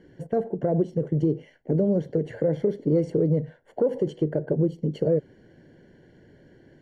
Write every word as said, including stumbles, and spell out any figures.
Ставку про обычных людей. Подумала, что очень хорошо, что я сегодня в кофточке, как обычный человек.